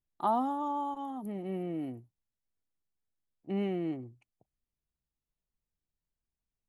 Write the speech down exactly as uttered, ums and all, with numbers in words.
ああ、うんうん。うん。